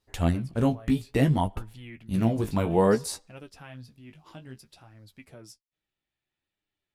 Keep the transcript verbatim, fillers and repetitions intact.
time. I don't beat them up, you know, with my words. And other times viewed hundreds of times because